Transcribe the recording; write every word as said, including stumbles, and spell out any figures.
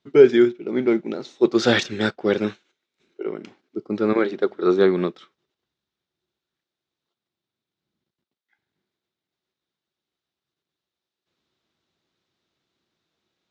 Pues sí, espera, miro algunas fotos a ver si me acuerdo. Pero bueno, voy contando a ver si te acuerdas de algún otro.